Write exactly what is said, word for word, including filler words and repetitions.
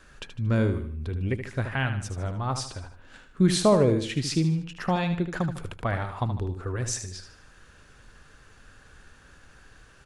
moaned, and licked the hands of her master, whose sorrows she seemed trying to comfort by her humble caresses.